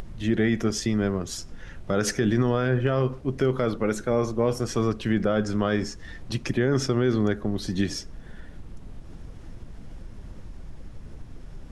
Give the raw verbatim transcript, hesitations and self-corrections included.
direito assim, né, mas parece que ali não é já o o teu caso, parece que elas gostam dessas atividades mais de criança mesmo, né, como se diz.